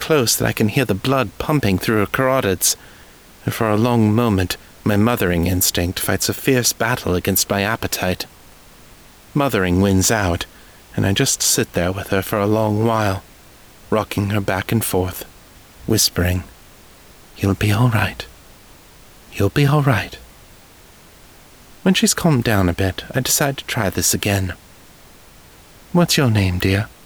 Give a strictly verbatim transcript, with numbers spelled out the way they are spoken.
close that I can hear the blood pumping through her carotids, and for a long moment my mothering instinct fights a fierce battle against my appetite. Mothering wins out, and I just sit there with her for a long while, rocking her back and forth, whispering, "You'll be all right. You'll be all right." When she's calmed down a bit, I decide to try this again. "What's your name, dear?"